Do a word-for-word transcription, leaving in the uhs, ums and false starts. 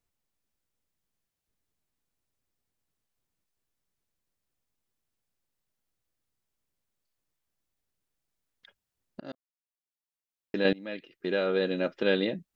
Ah, el animal que esperaba ver en Australia.